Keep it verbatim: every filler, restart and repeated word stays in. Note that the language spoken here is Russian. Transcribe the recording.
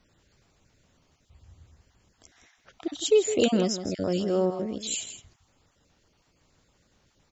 включи фильмы с милой йовович